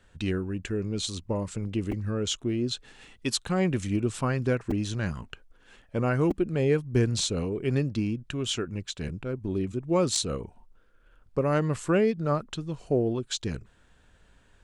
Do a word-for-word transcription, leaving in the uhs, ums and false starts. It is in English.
dear," returned Missus Boffin, giving her a squeeze. "It's kind of you to find that reason out, and I hope it may have been so, and indeed, to a certain extent, I believe it was so. But I am afraid not to the whole extent.